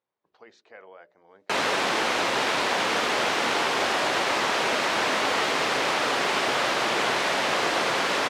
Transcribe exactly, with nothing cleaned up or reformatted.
replace Cadillac and Lincoln.